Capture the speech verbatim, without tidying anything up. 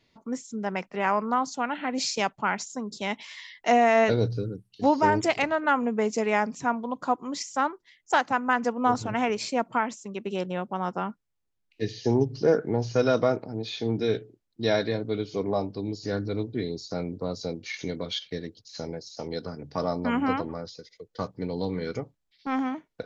yapmışsın demektir. Yani ondan sonra her işi yaparsın ki. Ee, Evet evet bu bence en kesinlikle. önemli beceri. Yani sen bunu kapmışsan zaten bence Hı bundan hı. sonra her işi yaparsın gibi geliyor bana da. Kesinlikle. Mesela ben hani şimdi yer yer böyle zorlandığımız yerler oluyor. İnsan bazen düşünüyor başka yere gitsem etsem ya da hani para Hı anlamında da hı, maalesef çok tatmin olamıyorum. hı hı,